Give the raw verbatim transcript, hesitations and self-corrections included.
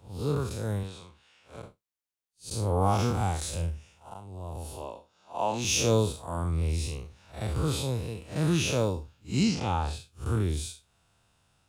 So I'm active. I'm local. All these shows are amazing. And personally, every show these guys produce